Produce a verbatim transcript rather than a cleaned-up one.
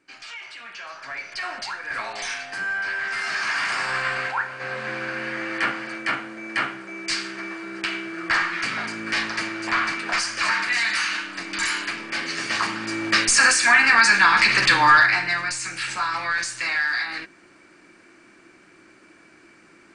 You can't do a job right. Don't do it at all. So this morning there was a knock at the door and there was some flowers there and